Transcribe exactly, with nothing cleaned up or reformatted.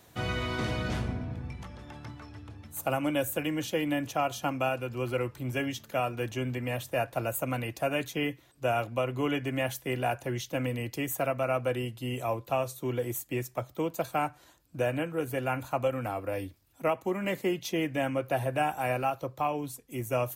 سلامونه ستړي مشئ. نن چهارشنبه د دوه زره پنځه ویشت کال د جون د میاشتې اتلسمه نیټه ده چې د خبرګول د میاشتې له اته ویشتمې نیټې سره برابرېږي او تاسو له اس پی اس پښتو څخه د نن ورځې لاند خبرونه اورئ. راپورونه ښیي چې د متحده ایالاتو پوځ اضافي